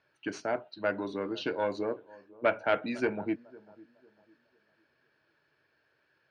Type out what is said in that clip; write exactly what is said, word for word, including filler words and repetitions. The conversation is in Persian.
که ثبت و گزارش آزاد و تبعیض محیط